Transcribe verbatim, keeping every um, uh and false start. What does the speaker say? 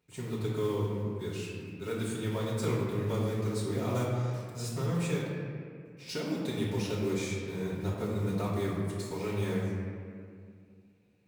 wrócimy do tego, wiesz, redefiniowania celu, to mnie bardzo interesuje, ale zastanawiam się, czemu ty nie poszedłeś na pewnym etapie w tworzenie